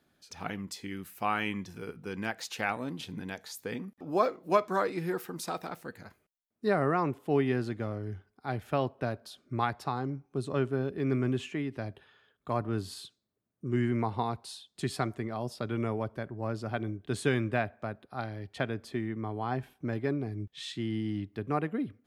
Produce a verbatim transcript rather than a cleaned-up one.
It's time to find the, the next challenge and the next thing. What what brought you here from South Africa? Yeah, around four years ago, I felt that my time was over in the ministry, that God was moving my heart to something else. I don't know what that was. I hadn't discerned that, but I chatted to my wife, Megan, and she did not agree.